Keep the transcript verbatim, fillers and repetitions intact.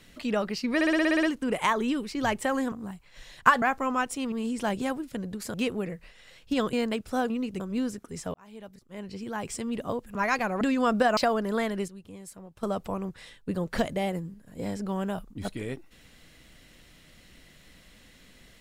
You know, because she really, really, really threw the alley-oop. She like telling him, like, I rapper on my team. And he's like, yeah, we finna do something. Get with her. He on N, they plug, you need to go musically. So I hit up his manager. He like, send me the open. Like, I got to do you one better show in Atlanta this weekend. So I'm going to pull up on him. We going to cut that and, yeah, it's going up. You scared?